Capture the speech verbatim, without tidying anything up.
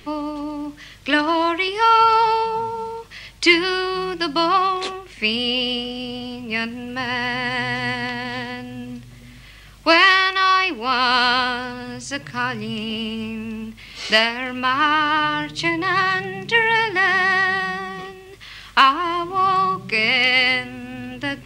Oh, glory, oh, to the Boldfinian man. When I was a colleen, there marching under a land, I woke in the